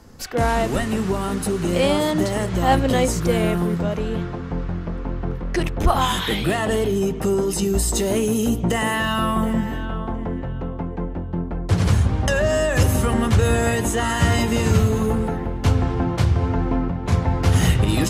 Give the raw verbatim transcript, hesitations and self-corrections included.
subscribe, and have a nice day, everybody. Goodbye. The gravity pulls you straight down. Earth from a bird's eye view. You